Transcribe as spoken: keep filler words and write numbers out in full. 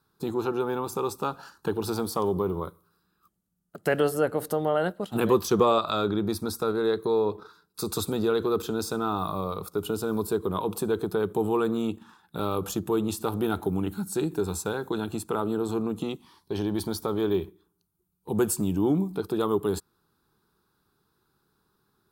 vznik úřadu nebo starosta, tak prostě jsem psal obě dvoje. A to je dost jako v tom ale nepořádně. Nebo třeba, kdyby jsme stavili jako, co, co jsme dělali jako ta přenesená, v té přenesené moci jako na obci, tak je to je povolení uh, připojení stavby na komunikaci, to je zase jako nějaký správní rozhodnutí, takže kdyby jsme stavili obecní dům, tak to děláme úplně